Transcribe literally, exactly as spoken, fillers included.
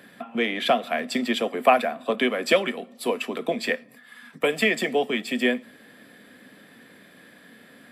为上海经济社会发展和对外交流做出的贡献。本届进博会期间，